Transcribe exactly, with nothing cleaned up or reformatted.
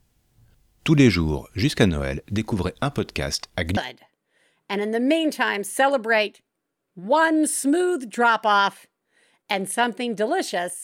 Tous les jours, jusqu'à Noël, découvrez un podcast à Gl... And in the meantime, celebrate one smooth drop-off and something delicious